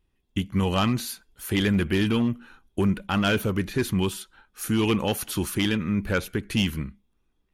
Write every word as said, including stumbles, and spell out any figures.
Ignoranz, fehlende Bildung und Analphabetismus führen oft zu fehlenden Perspektiven.